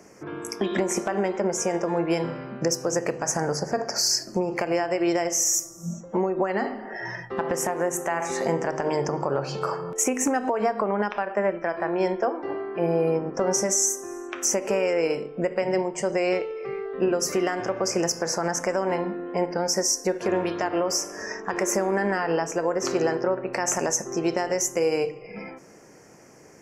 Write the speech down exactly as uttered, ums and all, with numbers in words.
Y principalmente me siento muy bien después de que pasan los efectos. Mi calidad de vida es muy buena a pesar de estar en tratamiento oncológico. S I X me apoya con una parte del tratamiento, eh, entonces sé que depende mucho de los filántropos y las personas que donen. Entonces yo quiero invitarlos a que se unan a las labores filantrópicas, a las actividades de